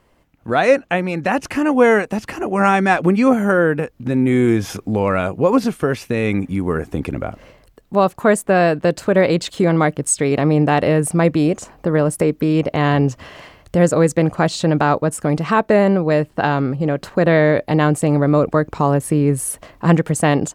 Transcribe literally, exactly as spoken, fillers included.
Right? I mean, that's kind of where that's kind of where I'm at. When you heard the news, Laura, what was the first thing you were thinking about? Well, of course, the the Twitter H Q on Market Street. I mean, that is my beat, the real estate beat, and there's always been question about what's going to happen with, um, you know, Twitter announcing remote work policies one hundred percent